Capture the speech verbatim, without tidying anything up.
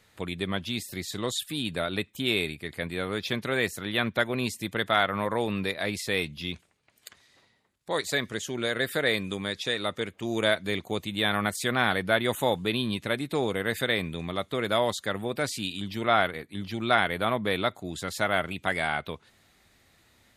Poli De Magistris lo sfida, Lettieri, che è il candidato del centrodestra, gli antagonisti preparano ronde ai seggi. Poi, sempre sul referendum, c'è l'apertura del Quotidiano Nazionale. Dario Fo, Benigni traditore, referendum, l'attore da Oscar vota sì, il giullare, il giullare da Nobel accusa sarà ripagato.